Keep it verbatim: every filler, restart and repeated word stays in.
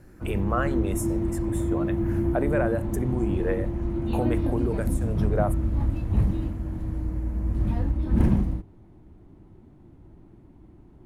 e mai messa in discussione, arriverà ad attribuire come collocazione geografica.